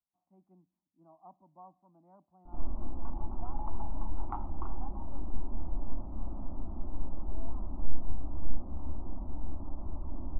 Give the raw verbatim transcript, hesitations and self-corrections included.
taken, you know, up above from an airplane.